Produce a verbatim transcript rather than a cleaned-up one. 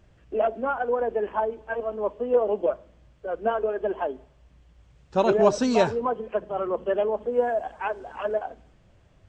لأبناء الولد الحي أيضا وصية ربع لأبناء الولد الحي. ترك وصية؟ ما أجيب أكثر الوصية، الوصية على